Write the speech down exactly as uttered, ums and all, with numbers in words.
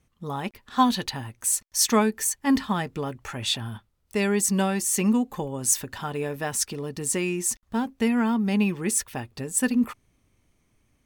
like heart attacks, strokes, and high blood pressure. There is no single cause for cardiovascular disease, but there are many risk factors that increase